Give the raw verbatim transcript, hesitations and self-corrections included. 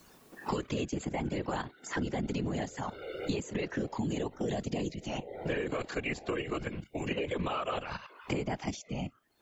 곧 대제사장들과 상위관들이 모여서 예수를 그 공회로 끌어들여 이르되 내가 그리스도이거든 우리에게 말하라. 대답하시되